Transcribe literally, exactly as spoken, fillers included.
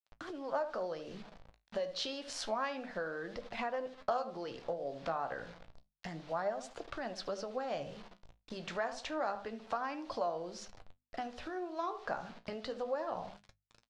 Unluckily, the chief swineherd had an ugly old daughter, and whilst the prince was away, he dressed her up in fine clothes and threw Lanka into the well.